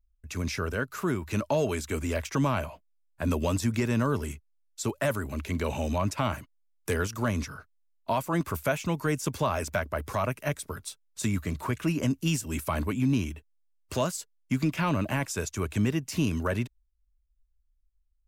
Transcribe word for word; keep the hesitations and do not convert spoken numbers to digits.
to ensure their crew can always go the extra mile, and the ones who get in early so everyone can go home on time. There's Grainger, offering professional-grade supplies backed by product experts so you can quickly and easily find what you need. Plus, you can count on access to a committed team ready to